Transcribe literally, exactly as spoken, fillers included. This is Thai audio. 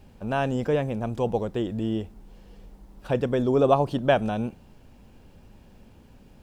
หน้านี้ก็ยังเห็นทำตัวปกติดีใครจะไปรู้เลยว่าเขาคิดแบบนั้น